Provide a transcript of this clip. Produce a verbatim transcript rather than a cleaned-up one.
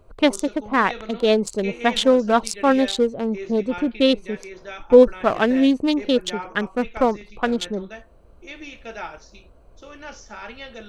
Sarcastic attack against an official thus furnishes an accredited basis both for unreasoning hatred and for prompt punishment. ਇਹ ਵੀ ਇੱਕ ਆਧਾਰ ਸੀ। ਸੋ ਇਹਨਾਂ ਸਾਰੀਆਂ ਗੱਲਾਂ